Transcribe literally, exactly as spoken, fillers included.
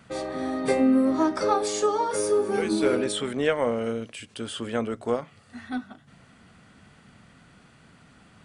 Plus, euh, les souvenirs, euh, tu te souviens de quoi?